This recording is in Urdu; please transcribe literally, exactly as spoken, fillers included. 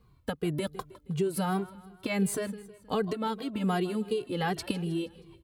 تپ دق، جذام، کینسر اور دماغی بیماریوں کے علاج کے لیے